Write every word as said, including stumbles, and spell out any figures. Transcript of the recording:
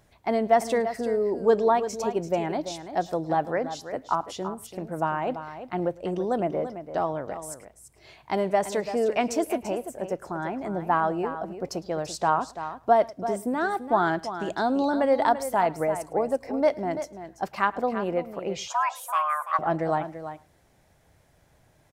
An investor who would like to take advantage of the leverage that options can provide and with a limited dollar risk. An investor who anticipates a decline in the value of a particular stock, but does not want the unlimited upside risk or the commitment of capital needed for a short sale of underlying.